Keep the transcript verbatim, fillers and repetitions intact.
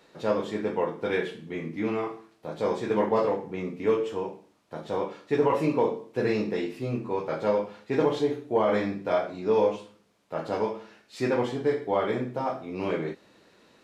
tachado siete por tres, veintiuno, tachado siete por cuatro, veintiocho, tachado siete por cinco, treinta y cinco, tachado siete por seis, cuarenta y dos, tachado siete por siete, cuarenta y nueve.